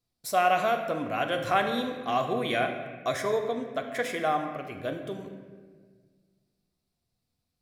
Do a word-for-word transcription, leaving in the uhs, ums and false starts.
सारः तं राजधानीम् आहूय अशोकं तक्षशिलां प्रति गन्तुम्